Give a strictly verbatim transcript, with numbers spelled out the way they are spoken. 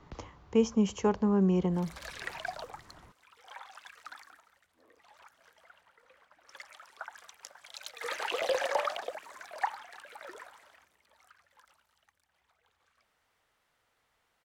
песня из черного мерина.